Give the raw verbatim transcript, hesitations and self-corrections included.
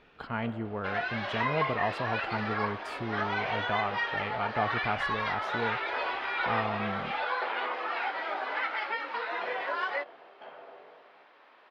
kind you were in general, but also how kind you were to our dog, right? Our dog who passed away last year. Um,